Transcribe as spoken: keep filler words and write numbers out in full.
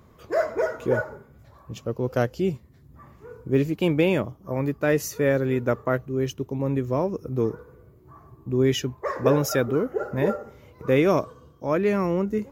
Aqui, ó. A gente vai colocar aqui. Verifiquem bem, ó, onde está a esfera ali da parte do eixo do comando de válvula, do, do eixo balanceador, né? E daí, ó, olhem aonde